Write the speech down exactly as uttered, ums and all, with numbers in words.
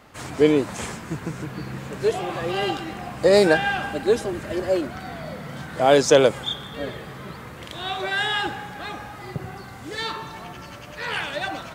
Ik weet niet. Het dus stond het één één. één hè? Het dus stond het één één. Ja, dat is zelf. Ja.